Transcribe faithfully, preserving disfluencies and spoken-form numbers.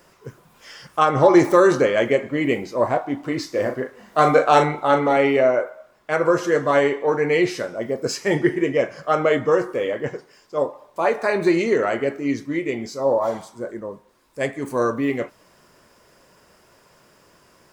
On Holy Thursday, I get greetings, or Happy Priest Day. Happy on the on on my uh, anniversary of my ordination, I get the same greeting again. On my birthday, I guess. So five times a year, I get these greetings. Oh, I'm you know, thank you for being a